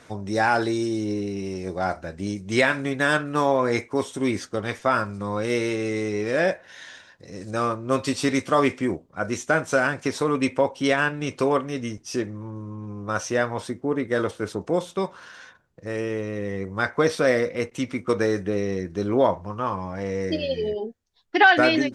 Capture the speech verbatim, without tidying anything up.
mondiali, guarda, di, di anno in anno e costruiscono e fanno e eh, eh, no- non ti ci ritrovi più. A distanza anche solo di pochi anni torni e dici, "Mm, ma siamo sicuri che è lo stesso posto?" Eh, ma questo è, è tipico de- de- dell'uomo, no? Sì, Eh, però sta almeno di-